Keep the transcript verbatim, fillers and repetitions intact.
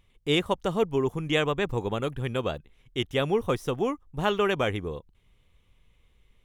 এই সপ্তাহত বৰষুণ দিয়াৰ বাবে ভগৱানক ধন্যবাদ। এতিয়া মোৰ শস্যবোৰ ভালদৰে বাঢ়িব।